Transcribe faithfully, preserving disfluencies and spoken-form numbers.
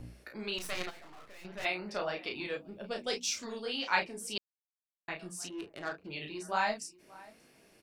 me saying like a marketing thing to like get you to, but like truly, I can see, I can see in our community's lives,